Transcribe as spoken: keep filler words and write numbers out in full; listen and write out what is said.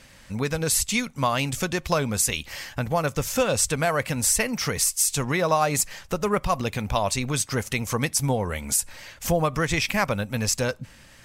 with an astute mind for diplomacy, and one of the first American centrists to realise that the Republican Party was drifting from its moorings. Former British Cabinet Minister